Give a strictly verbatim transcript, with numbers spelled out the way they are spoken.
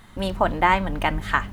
มีผลได้เหมือนกันค่ะ